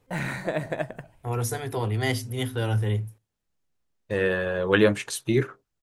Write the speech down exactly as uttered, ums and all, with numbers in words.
هو رسام ايطالي، ماشي اديني اختيارات يا ريت. آه، ويليام شكسبير،